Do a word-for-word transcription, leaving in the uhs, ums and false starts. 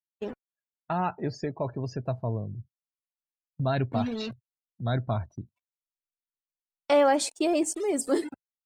Ah, eu sei qual que você tá falando. Mario Party. Uhum. Mario Party. É, eu acho que é isso mesmo.